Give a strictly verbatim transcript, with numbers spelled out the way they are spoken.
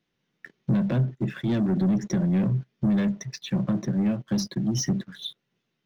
La pâte est friable de l'extérieur, mais la texture intérieure reste lisse et douce.